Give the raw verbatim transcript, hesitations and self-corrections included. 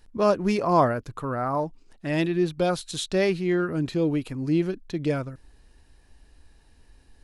but we are at the corral, and it is best to stay here until we can leave it together.